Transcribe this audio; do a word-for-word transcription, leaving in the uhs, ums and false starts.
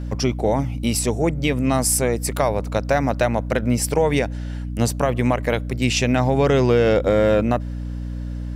Чуйко. І сьогодні в нас цікава така тема, тема Придністров'я. Насправді в маркерах подій ще не говорили е, на